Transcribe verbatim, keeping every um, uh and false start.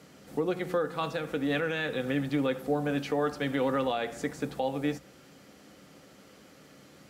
We're looking for content for the internet and maybe do like four minute shorts, maybe order like six to twelve of these.